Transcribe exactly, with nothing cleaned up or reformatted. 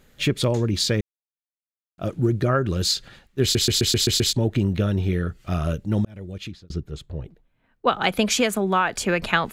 Chip's already saying, uh, regardless, there's a smoking gun here, uh, no matter what she says at this point. Well, I think she has a lot to account